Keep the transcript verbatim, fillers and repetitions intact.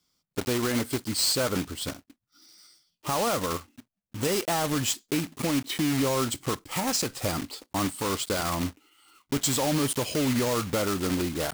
but they ran at fifty-seven percent. However, they averaged eight point two yards per pass attempt on first down, which is almost a whole yard better than league average.